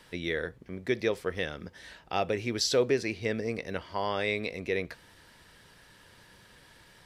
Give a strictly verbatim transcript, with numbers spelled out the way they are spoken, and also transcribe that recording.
a year. I mean, good deal for him. Uh, but he was so busy hemming and hawing and getting